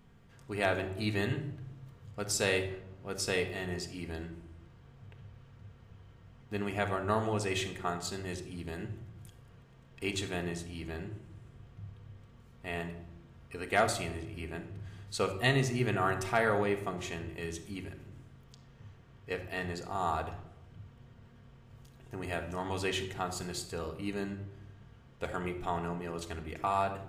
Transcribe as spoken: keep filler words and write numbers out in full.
We have an even, let's say, let's say n is even. Then we have our normalization constant is even, h of n is even, and the Gaussian is even. So if n is even, our entire wave function is even. If n is odd, then we have normalization constant is still even, the Hermite polynomial is going to be odd,